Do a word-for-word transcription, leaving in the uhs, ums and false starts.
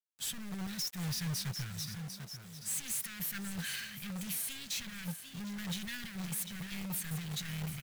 sono rimasti senza casa. Sì, Stefano, è difficile immaginare un'esperienza del genere.